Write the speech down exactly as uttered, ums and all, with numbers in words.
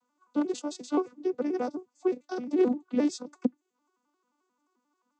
donde su asesor de pregrado fue Andrew Gleason.